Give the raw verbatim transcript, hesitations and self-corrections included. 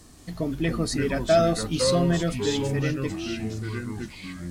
Complejos hidratados isómeros de diferente